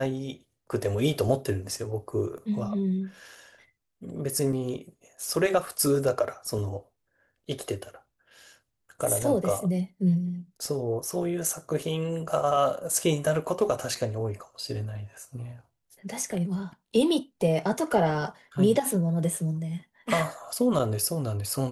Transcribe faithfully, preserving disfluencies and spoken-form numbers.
いくてもいいと思ってるんですよ、僕うんは。うん。別に、それが普通だから、その、生きてたら。だからなそうですんか、ね。うん。そう、そういう作品が好きになることが確かに多いかもしれないですね。確かにまあ、意味って後からはい。見出すものですもんね。あ、そうなんです、そうなんです、そう